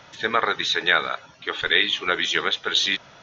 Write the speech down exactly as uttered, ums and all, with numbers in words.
Sistema redissenyada, que ofereix una visió més precisa